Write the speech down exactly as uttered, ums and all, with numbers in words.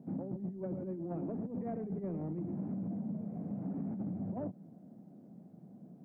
O U S A one. Let's look at it again, Army. Oh.